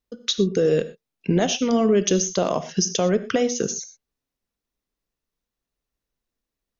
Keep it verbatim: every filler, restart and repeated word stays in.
to the National Register of Historic Places.